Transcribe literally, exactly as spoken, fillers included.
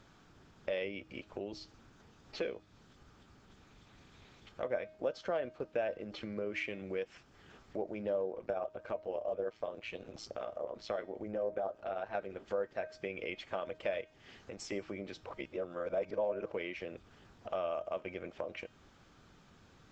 a equals two. Okay, let's try and put that into motion with what we know about a couple of other functions. Uh, I'm sorry, what we know about uh, having the vertex being h comma k, and see if we can just put, remember that get-ordered equation uh, of a given function.